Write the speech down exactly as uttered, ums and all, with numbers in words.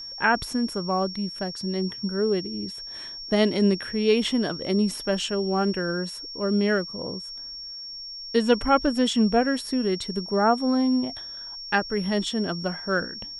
absence of all defects and incongruities than in the creation of any special wonders or miracles, is a proposition better suited to the groveling apprehension of the herd